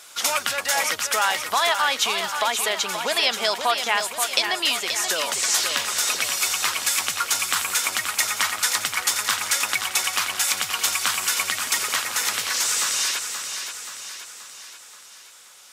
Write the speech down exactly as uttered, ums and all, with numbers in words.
Subscribe via iTunes by searching William Hill Podcasts in the music store.